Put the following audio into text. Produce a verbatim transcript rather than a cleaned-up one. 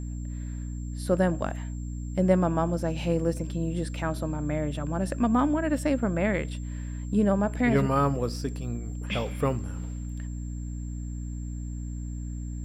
So then what? And then my mom was like, hey, listen, can you just counsel my marriage? I want to say, my mom wanted to save her marriage. You know, my parents. Your mom was seeking help from them.